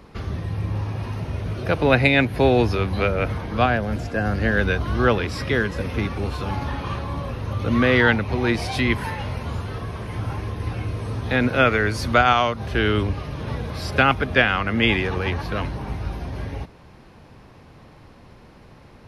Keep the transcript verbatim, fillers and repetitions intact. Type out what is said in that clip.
A couple of handfuls of uh, violence down here that really scared some people. So the mayor and the police chief and others vowed to stomp it down immediately. So